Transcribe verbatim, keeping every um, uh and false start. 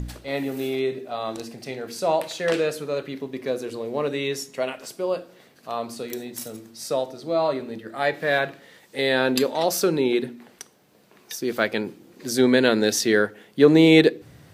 And you'll need um, this container of salt. Share this with other people because there's only one of these. Try not to spill it. Um, so you'll need some salt as well. You'll need your iPad. And you'll also need, let's see if I can zoom in on this here, you'll need